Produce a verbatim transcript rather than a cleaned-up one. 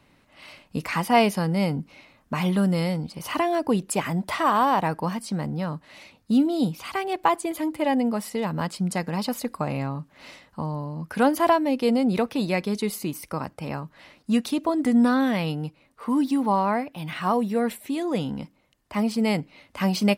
이 가사에서는 말로는 이제 사랑하고 있지 않다라고 하지만요. 이미 사랑에 빠진 상태라는 것을 아마 짐작을 하셨을 거예요. 어, 그런 사람에게는 이렇게 이야기해 줄 수 있을 것 같아요. You keep on denying who you are and how you're feeling. 당신은 당신의